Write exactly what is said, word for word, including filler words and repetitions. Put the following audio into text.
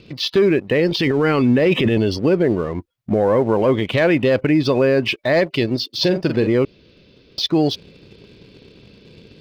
student dancing around naked in his living room. Moreover, Logan County deputies allege Adkins sent the video to schools.